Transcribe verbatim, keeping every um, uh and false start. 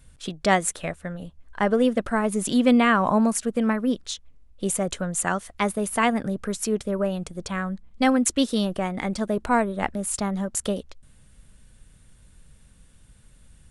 She does care for me. I believe the prize is even now almost within my reach, he said to himself as they silently pursued their way into the town, no one speaking again until they parted at Miss Stanhope's gate.